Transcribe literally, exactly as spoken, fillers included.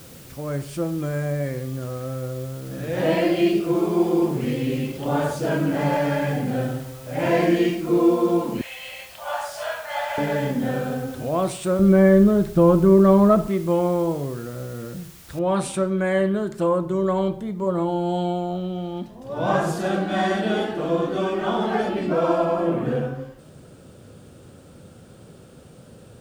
Toi semaines, Elicouvie, trois semaines, Elicouvie, trois semaines, trois semaines, tondoulant la pibole, trois semaines, tondoulant pibolant, trois semaines, tondoulant la pibole.